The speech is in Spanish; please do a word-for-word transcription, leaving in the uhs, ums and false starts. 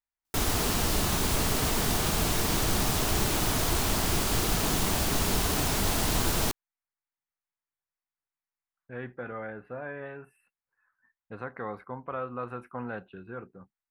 Ey, pero esa es, esa que vos compras las es con leche, ¿cierto?